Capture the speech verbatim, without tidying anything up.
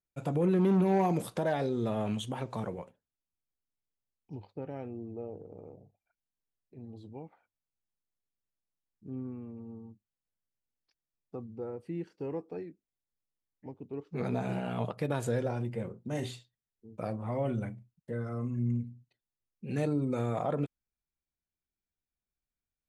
طب قول لي مين هو مخترع المصباح الكهربائي؟ مخترع ال- المصباح. مم. طب في اختيارات؟ طيب ممكن تقول اختيارات. انا كده هسألها عليك أوي. ماشي. طب هقول لك. أم، نيل ارمسترونج.